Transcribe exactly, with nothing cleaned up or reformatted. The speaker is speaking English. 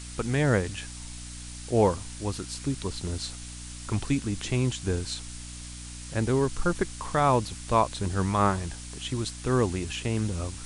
But marriage, or was it sleeplessness, completely changed this, and there were perfect crowds of thoughts in her mind that she was thoroughly ashamed of.